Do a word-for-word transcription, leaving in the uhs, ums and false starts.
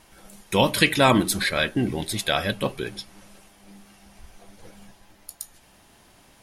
Dort Reklame zu schalten lohnt sich daher doppelt.